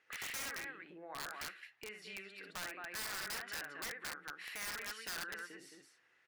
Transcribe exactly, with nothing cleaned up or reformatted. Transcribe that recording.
Ferry Wharf is used by Parramatta River Ferry Services.